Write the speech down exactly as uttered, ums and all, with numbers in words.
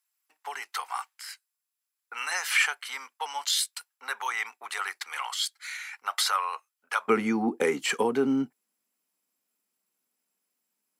politovat. Ne však jim pomoct nebo jim udělit milost, napsal W H Auden